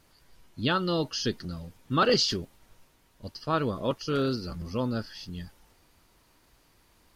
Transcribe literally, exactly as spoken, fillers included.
Jano krzyknął: — Marysiu! Otwarła oczy, zanurzone w śnie.